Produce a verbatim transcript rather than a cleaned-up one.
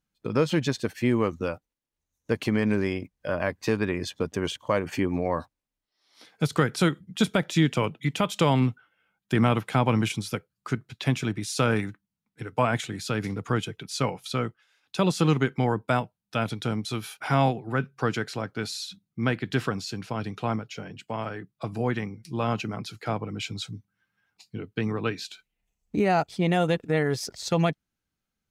So those are just a few of the, the community uh, activities, but there's quite a few more. That's great. So just back to you, Todd. You touched on the amount of carbon emissions that could potentially be saved, you know, by actually saving the project itself. So tell us a little bit more about that in terms of how REDD projects like this make a difference in fighting climate change by avoiding large amounts of carbon emissions from, you know, being released. Yeah, you know, that there's so much